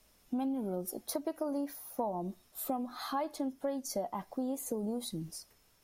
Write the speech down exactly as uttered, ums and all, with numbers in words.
Minerals typically form from high-temperature aqueous solutions.